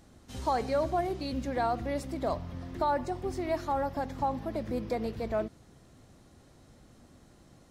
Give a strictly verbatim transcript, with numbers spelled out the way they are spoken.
হয় দেওবাৰে দিনজোৰা বিস্তৃত কাৰ্যসূচীৰে হাওৰাঘাট শংকৰদেৱ বিদ্যা নিকেতন